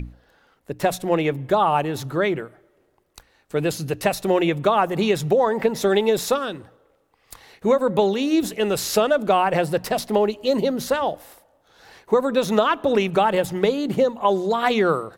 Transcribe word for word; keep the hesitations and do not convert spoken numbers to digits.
The testimony of God is greater. For this is the testimony of God that he is born concerning his Son. Whoever believes in the Son of God has the testimony in himself. Whoever does not believe God has made him a liar,